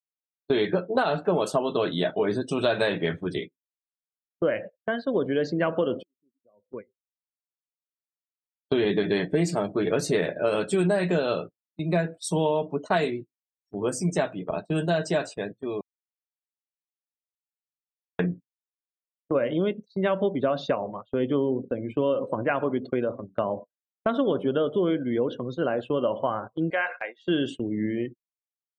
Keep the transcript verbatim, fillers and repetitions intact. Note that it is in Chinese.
对，跟那跟我差不多一样，我也是住在那边附近。对，但是我觉得新加坡的住宿比较贵。对对对，非常贵，而且呃，就那个应该说不太符合性价比吧，就是那价钱就。对，因为新加坡比较小嘛，所以就等于说房价会被推得很高。但是我觉得作为旅游城市来说的话，应该还是属于